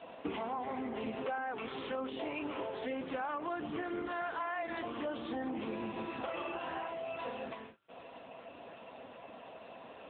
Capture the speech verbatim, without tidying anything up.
红你在我手心，谁叫我这么爱的就是你。